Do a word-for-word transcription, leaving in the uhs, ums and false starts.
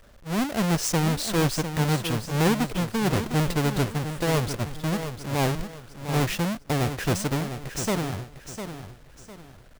One and the same source of energy may be converted into the different forms of heat, light, motion, electricity, et cetera.